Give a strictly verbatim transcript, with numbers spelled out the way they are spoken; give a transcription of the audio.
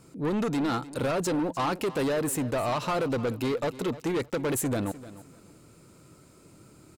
ಒಂದು ದಿನ ರಾಜನು ಆಕೆ ತಯಾರಿಸಿದ್ದ ಆಹಾರದ ಬಗ್ಗೆ ಅತೃಪ್ತಿ ವ್ಯಕ್ತಪಡಿಸಿದನು.